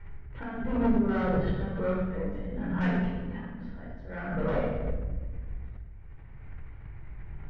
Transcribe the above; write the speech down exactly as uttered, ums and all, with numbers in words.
Camping is the largest number of boating and hiking campsites around the lake.